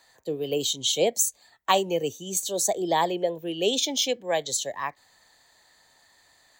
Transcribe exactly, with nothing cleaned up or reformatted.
to relationships ay nirehistro sa ilalim ng Relationship Register Act